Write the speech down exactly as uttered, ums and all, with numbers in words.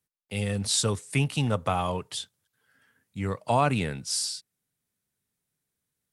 And so thinking about your audience